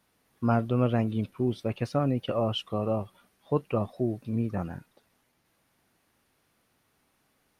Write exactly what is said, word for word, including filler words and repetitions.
مردم رنگین پوست و کسانی که آشکارا خود را خوب می‌دانند